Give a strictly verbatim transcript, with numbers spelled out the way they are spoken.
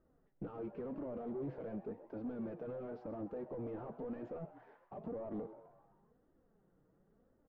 No, hoy quiero probar algo diferente. Entonces me meto en el restaurante de comida japonesa a probarlo.